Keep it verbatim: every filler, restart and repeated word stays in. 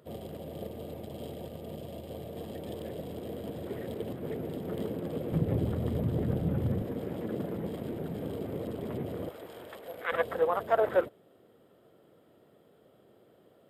Buenas tardes.